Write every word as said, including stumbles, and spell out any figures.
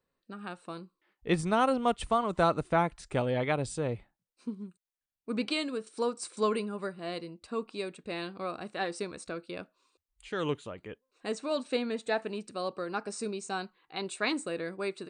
not have fun. It's not as much fun without the facts, Kelly, I gotta say. We begin with floats floating overhead in Tokyo, Japan. Or I, th- I assume it's Tokyo. Sure looks like it. As world-famous Japanese developer Nakasumi-san and translator wave to the